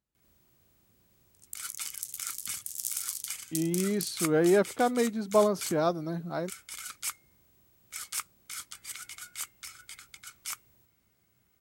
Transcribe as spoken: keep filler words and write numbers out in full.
Isso, aí ia ficar meio desbalanceado, né? Aí...